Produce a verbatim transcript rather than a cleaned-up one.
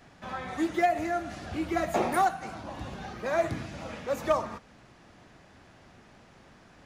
We get him, he gets nothing. Okay? Let's go.